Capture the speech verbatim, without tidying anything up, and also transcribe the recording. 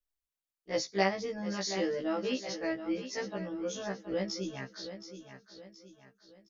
Les planes d'inundació de l'Obi es caracteritzen per nombrosos afluents i llacs.